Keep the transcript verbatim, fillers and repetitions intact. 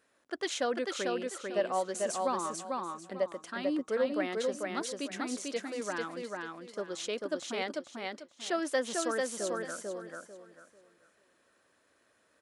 But the show decrees that all this is wrong, and that the tiny brittle branches must be trained stiffly round, till the shape of the plant shows as a sort of cylinder.